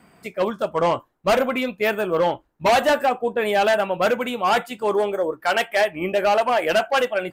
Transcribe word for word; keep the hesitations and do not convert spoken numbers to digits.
கவிழ்த்தப்படும், மறுபடியும் தேர்தல் வரும், பாஜக கூட்டணியால நம்ம மறுபடியும் ஆட்சிக்கு வருவோங்கிற ஒரு கணக்கை நீண்ட காலமா எடப்பாடி பழனிசாமி